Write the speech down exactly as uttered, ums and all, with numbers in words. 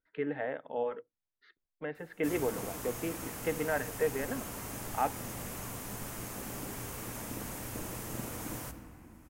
skill है और मैं इसे स्किल ही बोलूँगा क्योंकि इसके बिना रहते हुए ना आप